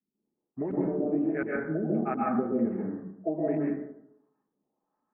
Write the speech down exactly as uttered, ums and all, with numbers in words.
muss man sich erst Mut antrainieren, um mit